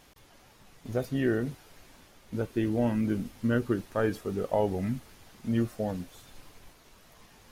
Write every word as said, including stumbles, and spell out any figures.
That year that they won the Mercury Prize for their album "New Forms".